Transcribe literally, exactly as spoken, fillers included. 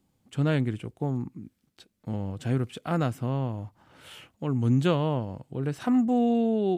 전화 연결이 조금 어, 자유롭지 않아서 오늘 먼저 원래 삼 부